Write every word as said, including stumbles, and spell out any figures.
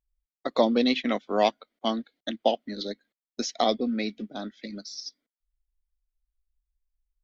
A combination of rock, punk, and pop music, this album made the band famous.